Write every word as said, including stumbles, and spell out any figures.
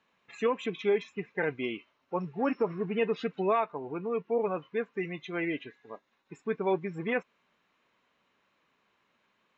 всеобщих человеческих скорбей. Он горько в глубине души плакал в иную пору над бедствиями человечества, испытывал безвестность